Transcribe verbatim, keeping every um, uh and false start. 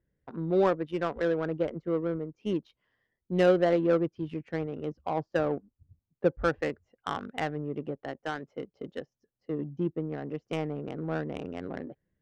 more, but you don't really want to get into a room and teach, know that a yoga teacher training is also the perfect um, avenue to get that done, to, to just to deepen your understanding and learning and learn